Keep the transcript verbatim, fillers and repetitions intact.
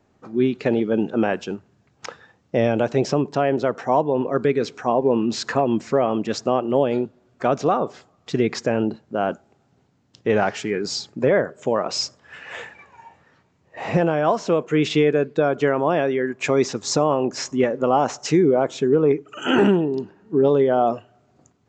we can even imagine. And I think sometimes our problem, our biggest problems come from just not knowing God's love to the extent that it actually is there for us. And I also appreciated, uh, Jeremiah, your choice of songs. The, the last two actually really, really uh,